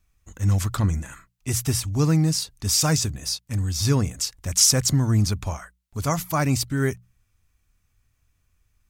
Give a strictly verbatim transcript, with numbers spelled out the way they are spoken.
and overcoming them. It's this willingness, decisiveness, and resilience that sets Marines apart. With our fighting spirit,